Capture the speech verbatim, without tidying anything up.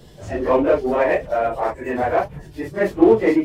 encounter हुआ है पाक सेना का, जिसमें दो